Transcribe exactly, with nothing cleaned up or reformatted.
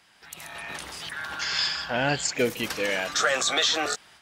Let's go kick their ass. Transmissions.